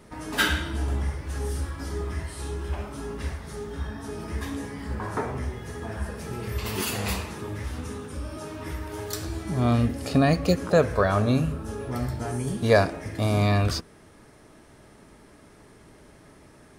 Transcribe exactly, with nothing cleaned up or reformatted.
Um, can I get the brownie? One brownie? Yeah, and